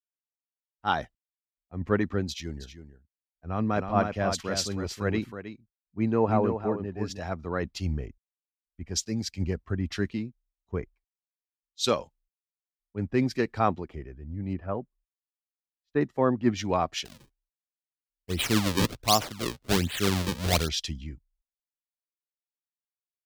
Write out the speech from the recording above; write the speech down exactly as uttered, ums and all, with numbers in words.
Hi, I'm Freddie Prinze Junior And on my, and on podcast, my podcast, Wrestling with Freddie, Freddie we know how, we know important, how important it is to have the right teammate, because things can get pretty tricky quick. So, when things get complicated and you need help, State Farm gives you options. They show you what's possible for ensuring what matters to you.